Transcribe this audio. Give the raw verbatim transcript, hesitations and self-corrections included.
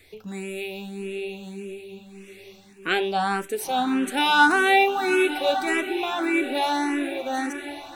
me. And after some time we could get married, well, there's